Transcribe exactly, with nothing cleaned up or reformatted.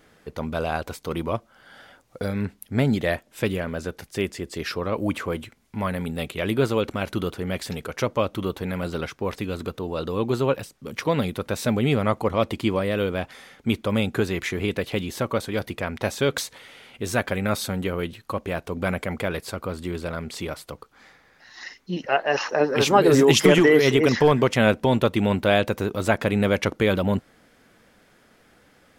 beleállt a sztoriba. Mennyire fegyelmezett a cé cé cé sora úgy, hogy majdnem mindenki eligazolt, már tudod, hogy megszűnik a csapat, tudod, hogy nem ezzel a sportigazgatóval dolgozol. Ez csak onnan jutott eszembe, hogy mi van akkor, ha Ati ki van jelölve, mit tudom én, középső hét egy hegyi szakasz, hogy Atikám, te szöksz, és Zakarin azt mondja, hogy kapjátok be, nekem kell egy szakasz győzelem, sziasztok. Ez, ez, ez és, nagyon jó és kérdés. Tudjuk, egyébként és... pont, bocsánat, pont Ati mondta el, tehát a Zakarin neve csak példa mond.